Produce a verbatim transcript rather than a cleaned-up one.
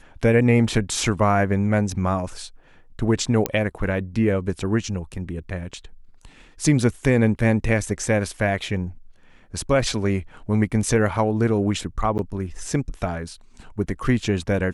that a name should survive in men's mouths, to which no adequate idea of its original can be attached, seems a thin and fantastic satisfaction, especially when we consider how little we should probably sympathize with the creatures that are